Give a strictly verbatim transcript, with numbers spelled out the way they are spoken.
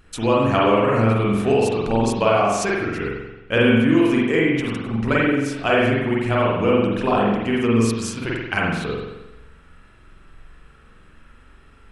This one, however, has been forced upon us by our secretary, and in view of the age of the complainants, I think we cannot well decline to give them a specific answer.